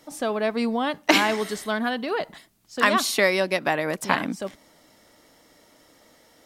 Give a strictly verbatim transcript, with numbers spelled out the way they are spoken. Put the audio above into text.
So whatever you want, I will just learn how to do it. So I'm yeah. sure you'll get better with time. Yeah, so